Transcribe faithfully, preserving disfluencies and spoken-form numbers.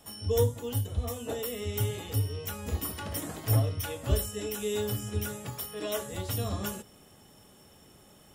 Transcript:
गोकुल धाम आके बसेंगे उसमें राधे श्याम।